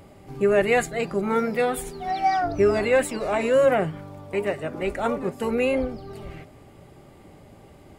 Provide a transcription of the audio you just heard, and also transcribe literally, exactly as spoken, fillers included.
Hiwarias ay kumam Diyos. Hiwarias yu ayura. Ay dadap like ang kutumin.